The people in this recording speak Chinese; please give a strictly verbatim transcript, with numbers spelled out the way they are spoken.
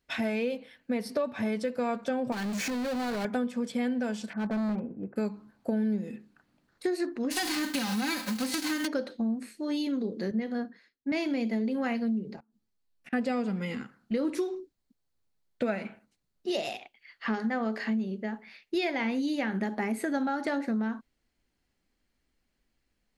陪每次都陪这个甄嬛去御花园荡秋千的是他的哪一个宫女？就是不是他表妹，不是他那个同父异母的那个妹妹的另外一个女的，她叫什么呀？刘珠。对，耶、yeah 好，那我考你一个，叶澜依养的白色的猫叫什么？